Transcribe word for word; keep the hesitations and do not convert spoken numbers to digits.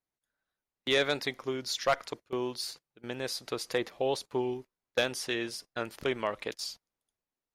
The event includes tractor pulls, the Minnesota State Horse Pool, dances, and flea markets.